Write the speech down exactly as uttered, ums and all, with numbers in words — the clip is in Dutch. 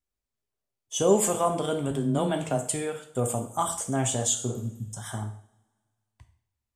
Zo veranderen we de nomenclatuur door van acht naar zes groepen te gaan.